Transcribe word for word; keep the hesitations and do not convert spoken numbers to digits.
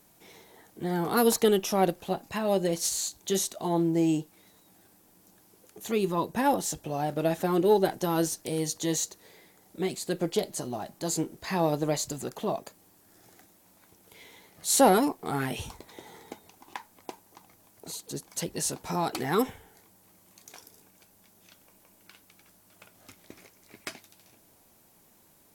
Now I was going to try to power this just on the three volt power supply, but I found all that does is just makes the projector light, doesn't power the rest of the clock. So I let's just take this apart now.